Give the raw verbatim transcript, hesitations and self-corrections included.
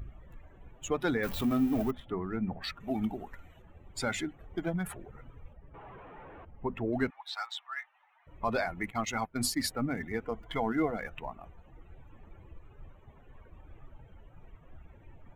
Så att det lät som en något större norsk bondgård. Särskilt det där med fåren. På tåget mot Salisbury hade Albie kanske haft en sista möjlighet att klargöra ett och annat.